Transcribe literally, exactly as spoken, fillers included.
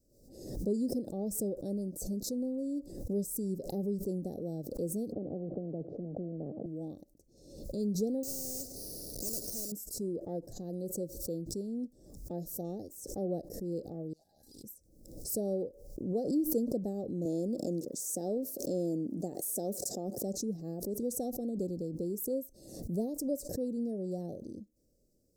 But you can also unintentionally receive everything that love isn't and everything that you do not want. In general, when it comes to our cognitive thinking, our thoughts are what create our realities. So what you think about men and yourself and that self-talk that you have with yourself on a day-to-day basis, that's what's creating your reality.